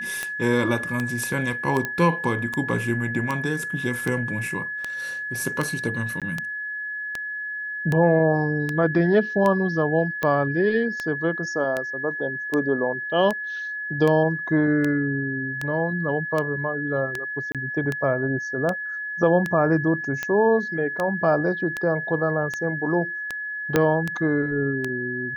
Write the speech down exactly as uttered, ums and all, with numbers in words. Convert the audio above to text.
Euh, la transition n'est pas au top. Du coup, bah, je me demandais est-ce que j'ai fait un bon choix. Je ne sais pas si je t'ai bien informé. Bon, la dernière fois, nous avons parlé, c'est vrai que ça, ça date un peu de longtemps, donc euh, non, nous n'avons pas vraiment eu la, la possibilité de parler de cela. Nous avons parlé d'autres choses, mais quand on parlait, tu étais encore dans l'ancien boulot. Donc, euh,